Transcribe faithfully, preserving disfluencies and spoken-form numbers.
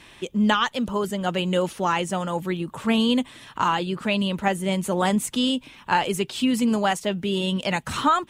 not imposing of a no-fly zone over Ukraine. Uh, Ukrainian President Zelensky uh, is accusing the West of being an accomplice